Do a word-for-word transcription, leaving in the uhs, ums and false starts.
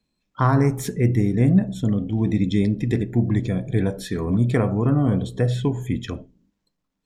Alex ed Helen sono due dirigenti delle pubbliche relazioni che lavorano nello stesso ufficio.